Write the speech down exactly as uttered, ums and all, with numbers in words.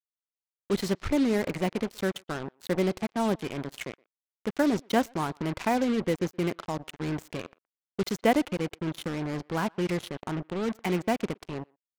which is a premier executive search firm serving the technology industry. The firm has just launched an entirely new business unit called Dreamscape, which is dedicated to ensuring there is Black leadership on the boards and executive teams